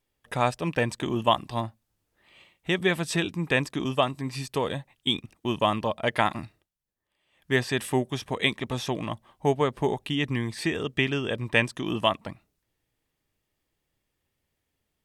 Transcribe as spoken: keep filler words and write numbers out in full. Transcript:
podcast om danske udvandrere. Her vil jeg fortælle den danske udvandringshistorie en udvandrer ad gangen. Ved at sætte fokus på enkeltpersoner, håber jeg på at give et nuanceret billede af den danske udvandring.